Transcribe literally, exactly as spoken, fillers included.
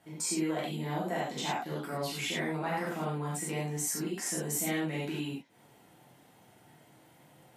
to let you know that the Chatfield girls were sharing a microphone once again this week, so the sound may be